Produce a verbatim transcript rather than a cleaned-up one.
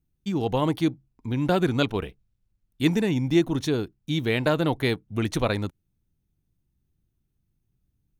ഈ ഒബാമയ്ക്ക് മിണ്ടാതിരുന്നാൽ പോരെ? എന്തിനാ ഇന്ത്യയെക്കുറിച്ച് ഈ വേണ്ടാതനം ഒക്കെ വിളിച്ചുപറയുന്നത്?